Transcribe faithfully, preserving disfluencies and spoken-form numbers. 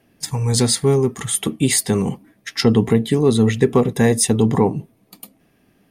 То ми засвоїли просту істину, що добре діло завжди повертається добром.